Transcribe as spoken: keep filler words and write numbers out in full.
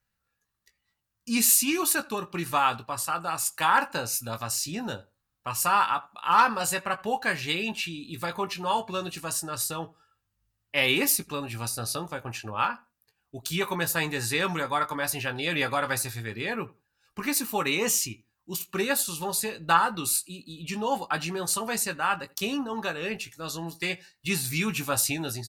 E se o setor privado passar das cartas da vacina, passar, a, ah, mas é para pouca gente e vai continuar o plano de vacinação, é esse plano de vacinação que vai continuar? O que ia começar em dezembro e agora começa em janeiro e agora vai ser fevereiro? Porque se for esse, os preços vão ser dados e, e, de novo, a dimensão vai ser dada. Quem não garante que nós vamos ter desvio de vacinas em